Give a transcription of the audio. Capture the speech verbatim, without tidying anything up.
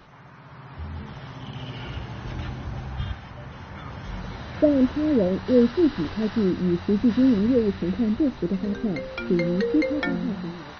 让他人为自己开具与实际经营业务情况不符的发票，属于虚开发票行为。